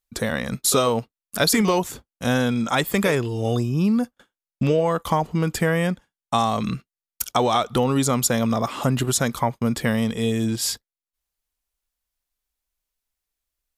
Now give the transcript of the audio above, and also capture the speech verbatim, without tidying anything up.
complementarian. So I've seen both, and I think I lean more complementarian. Um, I, I, the only reason I'm saying I'm not one hundred percent complementarian is